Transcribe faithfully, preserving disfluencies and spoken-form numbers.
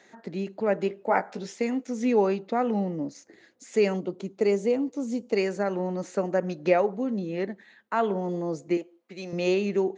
Matrícula de quatrocentos e oito alunos, sendo que trezentos e três alunos são da Miguel Burnier, alunos de primeiro